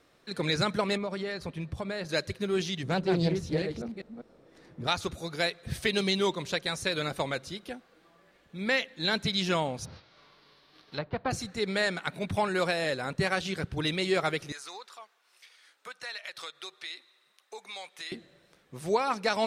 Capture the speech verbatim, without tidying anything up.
comme les implants mémoriels sont une promesse de la technologie du vingt et unième siècle, grâce aux progrès phénoménaux, comme chacun sait, de l'informatique, mais l'intelligence, la capacité même à comprendre le réel, à interagir pour les meilleurs avec les autres, peut-elle être dopée, augmentée, voire garantie